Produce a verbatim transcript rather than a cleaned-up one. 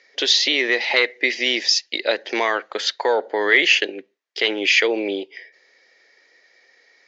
To see the happy thieves at Marcos Corporation, can you show me?